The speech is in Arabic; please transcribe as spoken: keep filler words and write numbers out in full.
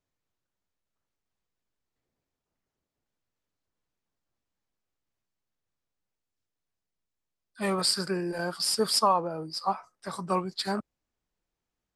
ايوه بس ال- في الصيف صعب اوي، صح تاخد ضربة شمس.